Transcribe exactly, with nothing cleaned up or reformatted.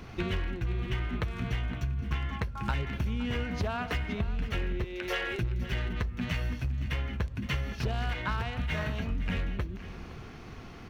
I feel just believe. Just I thank you.